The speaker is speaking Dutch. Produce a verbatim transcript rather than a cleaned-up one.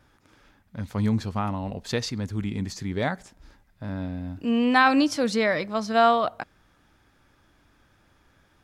een van jongs af aan al een obsessie met hoe die industrie werkt? Uh... Nou, niet zozeer. Ik was wel...